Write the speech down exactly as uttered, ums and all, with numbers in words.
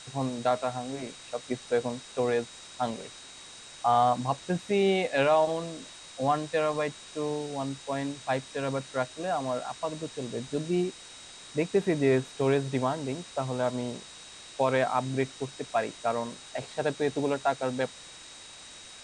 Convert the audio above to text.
এখন data hungry, সবকিছু তো এখন স্টোরেজ হাংরি। ভাবতেছি around one terabyte two one point five terabyte রাখলে আমার আপাতত চলবে। যদি দেখতেছি যে স্টোরেজ ডিমান্ডিং, তাহলে আমি পরে আপগ্রেড করতে পারি, কারণ একসাথে তো এতগুলো টাকার ব্যাপার